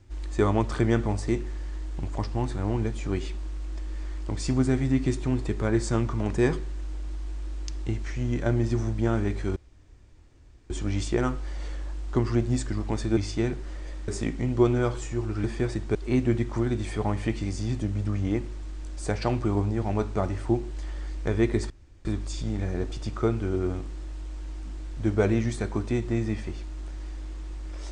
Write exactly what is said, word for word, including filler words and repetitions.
C'est vraiment très bien pensé. Donc franchement, c'est vraiment de la tuerie. Donc si vous avez des questions, n'hésitez pas à laisser un commentaire. Et puis amusez-vous bien avec euh, ce logiciel. Comme je vous l'ai dit, ce que je vous conseille de logiciel, c'est une bonne heure sur le jeu de faire et de découvrir les différents effets qui existent, de bidouiller, sachant que vous pouvez revenir en mode par défaut avec l'espèce de petit, la, la petite icône de, de balai juste à côté des effets.